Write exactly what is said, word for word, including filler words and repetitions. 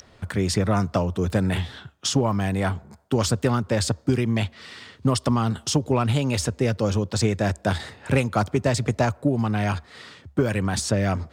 kriisi rantautui tänne Suomeen ja tuossa tilanteessa pyrimme nostamaan sukulan hengessä tietoisuutta siitä, että renkaat pitäisi pitää kuumana ja pyörimässä ja